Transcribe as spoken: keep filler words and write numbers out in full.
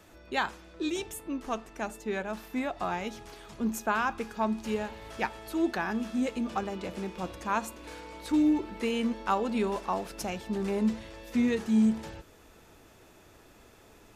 ja, liebsten Podcast-Hörer für euch. Und zwar bekommt ihr ja, Zugang hier im Online-Chefinnen-Podcast zu den Audioaufzeichnungen für die